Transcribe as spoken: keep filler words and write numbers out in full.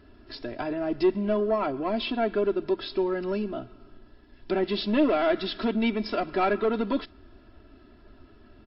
Next day, I, and I didn't know why. Why should I go to the bookstore in Lima? But I just knew. I just couldn't even say, I've got to go to the bookstore.